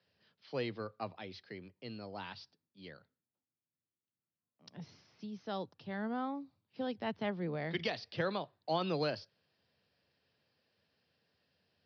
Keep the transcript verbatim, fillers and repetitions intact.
flavor of ice cream in the last year? A sea salt caramel? I feel like that's everywhere. Good guess. Caramel on the list.